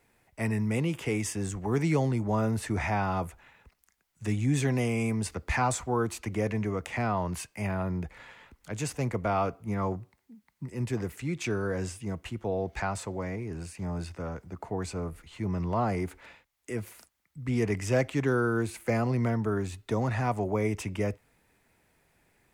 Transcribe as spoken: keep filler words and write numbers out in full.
And in many cases, we're the only ones who have the usernames, the passwords to get into accounts. And I just think about, you know, into the future as, you know, people pass away, as, you know, as the, the course of human life, if be it executors, family members don't have a way to get